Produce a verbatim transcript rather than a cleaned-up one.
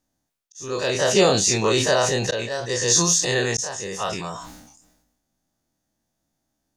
Su localización simboliza la centralidad de Jesús en el mensaje de Fátima.